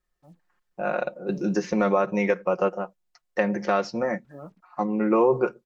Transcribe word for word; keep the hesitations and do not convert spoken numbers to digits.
अ, जिससे मैं बात नहीं कर पाता था टेंथ क्लास में। हाँ। हम लोग